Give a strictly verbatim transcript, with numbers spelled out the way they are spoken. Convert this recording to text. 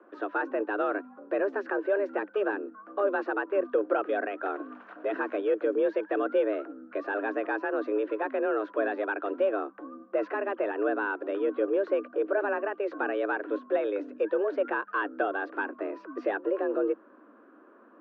Sofás tentador, pero estas canciones te activan. Hoy vas a batir tu propio récord. Deja que YouTube Music te motive. Que salgas de casa no significa que no nos puedas llevar contigo. Descárgate la nueva app de YouTube Music y pruébala gratis para llevar tus playlists y tu música a todas partes. Se aplican condiciones.